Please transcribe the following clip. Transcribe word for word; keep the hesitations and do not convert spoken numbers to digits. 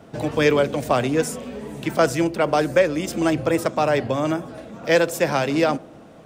O companheiro Wellington Farias, que fazia um trabalho belíssimo na imprensa paraibana, era de serraria.